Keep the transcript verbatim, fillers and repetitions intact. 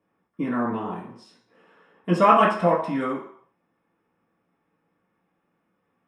in our minds. And so I'd like to talk to you